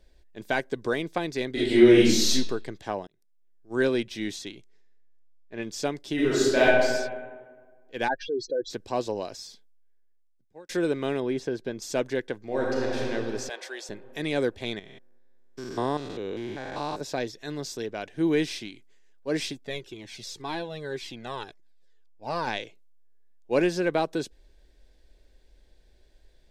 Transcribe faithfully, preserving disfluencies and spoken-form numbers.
In fact, the brain finds ambiguity super compelling, really juicy. And in some key respects, it actually starts to puzzle us. The portrait of the Mona Lisa has been subject of more attention over the centuries than any other painting. We hypothesize endlessly about who is she? What is she thinking? Is she smiling or is she not? Why? What is it about this